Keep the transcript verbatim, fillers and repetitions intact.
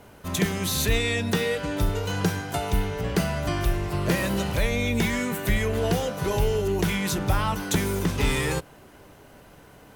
To send it, and the pain you feel won't go. He's about to